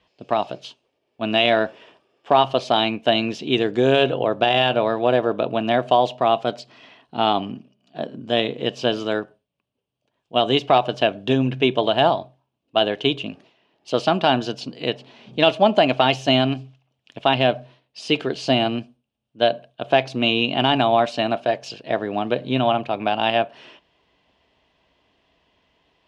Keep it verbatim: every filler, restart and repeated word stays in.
the prophets. When they are prophesying things, either good or bad or whatever, but when they're false prophets, um, they it says they're, well, these prophets have doomed people to hell by their teaching. So sometimes it's, it's you know, it's one thing if I sin, if I have secret sin that affects me, and I know our sin affects everyone, but you know what I'm talking about. I have